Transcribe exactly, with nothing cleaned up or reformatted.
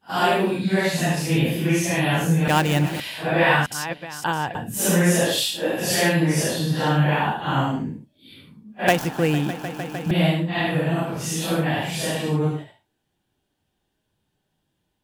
Uh, you actually sent to me a few weeks ago now something Guardian about uh, some research that Australian research has done about um, basically men and women. Obviously, talking about heterosexual